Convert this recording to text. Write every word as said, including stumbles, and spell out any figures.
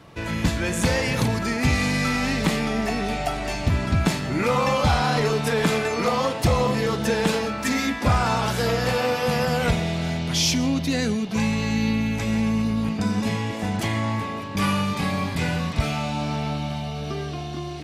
וזה ייחודי, לא רע יותר, לא טוב יותר, טיפה אחר, פשוט יהודי.